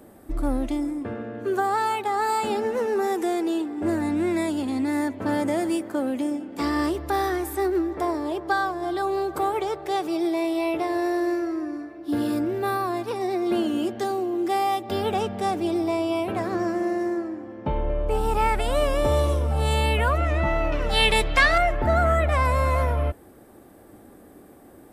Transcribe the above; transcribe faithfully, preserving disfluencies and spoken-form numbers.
கொடு வாடா என் மகனின் அன்னை என பதவி கொடு. தாய் பாசம் தாய் பாலும் கொடுக்கவில்லையடா, என் மாறில் நீ தூங்க கிடைக்கவில்லையடா. பிறவி ஏழும் எடுத்தால் கூட